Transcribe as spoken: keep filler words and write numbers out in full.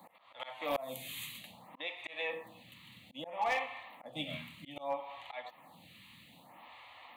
and I feel like Nick did it the other way. I think, you know, I've